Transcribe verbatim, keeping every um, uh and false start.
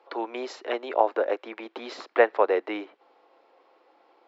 to miss any of the activities planned for that day.